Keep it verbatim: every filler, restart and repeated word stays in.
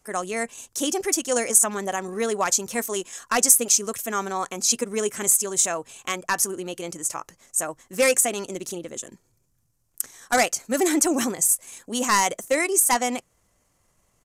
all year. Kate in particular is someone that I'm really watching carefully. I just think she looked phenomenal and she could really kind of steal the show and absolutely make it into this top. So very exciting in the bikini division. All right, moving on to wellness. We had thirty-seven